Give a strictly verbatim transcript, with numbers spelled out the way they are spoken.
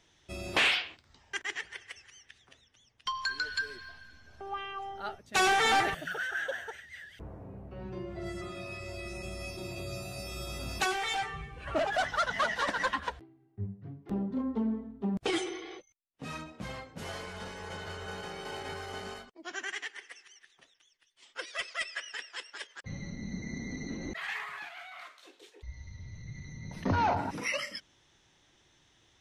Oh, check.